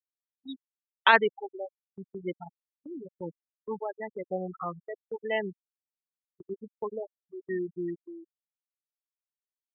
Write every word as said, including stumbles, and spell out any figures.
qui a des problèmes qui ne faisaient pas partie. Donc, on voit bien qu'il y a quand même un vrai problème, beaucoup de problèmes de, de, de, de